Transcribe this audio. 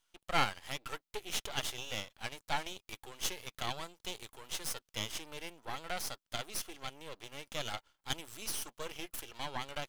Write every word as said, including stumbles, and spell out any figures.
प्राण हे घट्ट इश्ट आशिल्ले आनी तांणी एकोणशे एकावन ते एकोणशे सत्यांयशीं मेरेन वांगडा सत्तावीस फिल्मांनी अभिनय केला आनी वीस सुपरहिट फिल्मां वांगडा